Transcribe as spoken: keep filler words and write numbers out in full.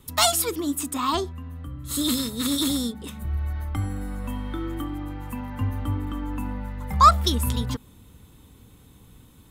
space with me today. Obviously,